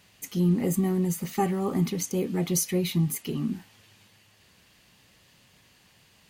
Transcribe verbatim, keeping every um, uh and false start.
This scheme is known as the Federal Interstate Registration Scheme.